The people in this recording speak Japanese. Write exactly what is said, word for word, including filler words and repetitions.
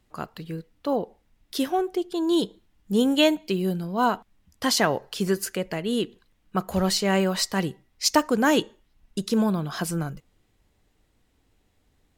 かというと、基本的に人間っていうのは他者を傷つけたり、まあ、殺し合いをしたりしたくない生き物のはずなんです。